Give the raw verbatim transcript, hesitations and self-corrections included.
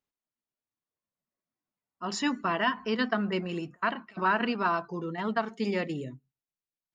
El seu pare era també militar que va arribar a coronel d'artilleria.